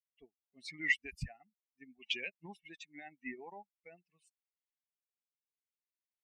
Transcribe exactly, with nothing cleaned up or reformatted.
Consiliul Județean din buget nouăsprezece milioane de euro pentru